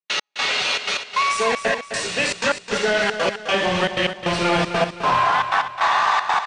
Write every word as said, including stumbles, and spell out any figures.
So, this is going to live on radio tonight.